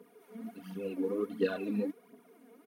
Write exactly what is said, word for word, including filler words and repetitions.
ifunguro rya nimugoroba